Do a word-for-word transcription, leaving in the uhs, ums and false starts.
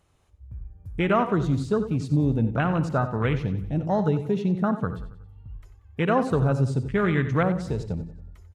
It offers you silky smooth and balanced operation and all-day fishing comfort. It also has a superior drag system,